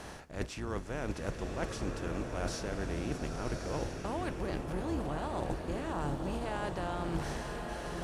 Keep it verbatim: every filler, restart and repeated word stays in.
at your event at the Lexington last Saturday evening. How'd it go? Oh, it went really well. Yeah, we had um,